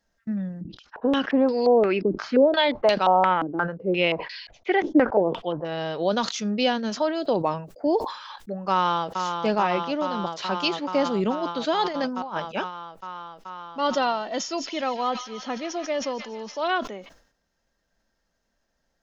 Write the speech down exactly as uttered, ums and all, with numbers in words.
음. 아 그리고 이거 지원할 때가 나는 되게 스트레스일 것 같거든. 워낙 준비하는 서류도 많고 뭔가 내가 알기로는 막 자기소개서 이런 것도 써야 되는 거 아니야? 맞아. 에스오피라고 하지. 자기소개서도 써야 돼.